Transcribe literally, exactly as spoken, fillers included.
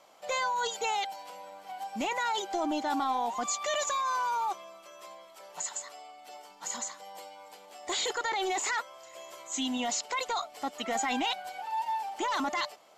おいで。寝ないと目玉をほちくるぞ。わさわさ、わさわさ。ということで皆さん、睡眠はしっかりととってくださいね。ではまた。